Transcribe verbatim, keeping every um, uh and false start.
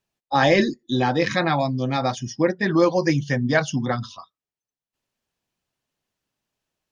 A él la dejan abandonada a su suerte luego de incendiar su granja.